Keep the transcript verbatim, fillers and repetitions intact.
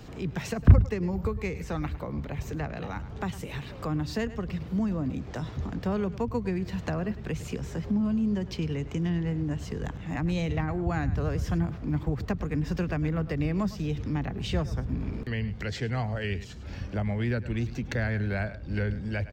Y pasa por Temuco, que son las compras, la verdad. Pasear, conocer, porque es muy bonito. Todo lo poco que he visto hasta ahora es precioso. Es muy lindo Chile, tiene una linda ciudad. A mí el agua, todo eso nos, nos gusta porque nosotros también lo tenemos y es maravilloso. Me impresionó es la movida turística, la, la, la